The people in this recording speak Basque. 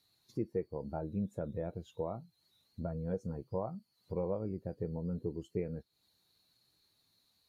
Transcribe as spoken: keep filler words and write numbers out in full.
Existitzeko baldintza beharrezkoa, baino ez nahikoa, probabilitate momentu guztien